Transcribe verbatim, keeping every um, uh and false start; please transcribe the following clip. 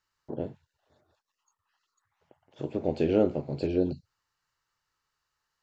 Ouais. Surtout quand t'es jeune, enfin quand t'es jeune.